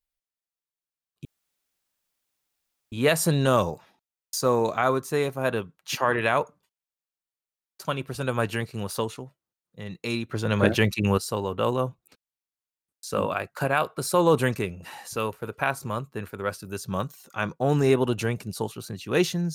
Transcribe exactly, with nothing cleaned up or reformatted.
Yes and no. So, I would say if I had to chart it out twenty percent of my drinking was social, and eighty percent of my Okay. drinking was solo dolo. So, Mm. I cut out the solo drinking. So, for the past month and for the rest of this month, I'm only able to drink in social situations.